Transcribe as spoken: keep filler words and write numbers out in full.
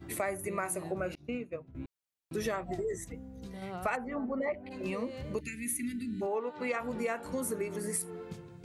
faz de massa comestível. Tu já viu esse? Fazia um bonequinho, botava em cima do bolo e arrodeado com os livros